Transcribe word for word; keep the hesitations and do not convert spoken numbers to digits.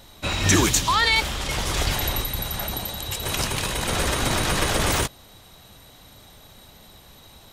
Do it! On it!